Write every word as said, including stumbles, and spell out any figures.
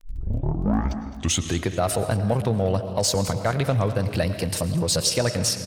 Tussen tekentafel en mortelmolen als zoon van Carly van Hout en kleinkind van Jozef Schellekens.